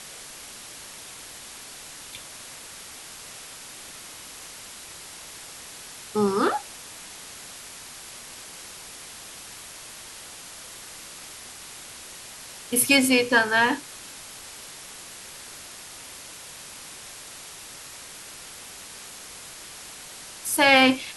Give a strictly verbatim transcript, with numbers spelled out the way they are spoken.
Hum? Esquisita, né? Sei.